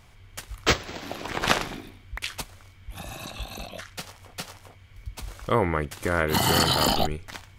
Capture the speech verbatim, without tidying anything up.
Oh my god, it's right on top of me.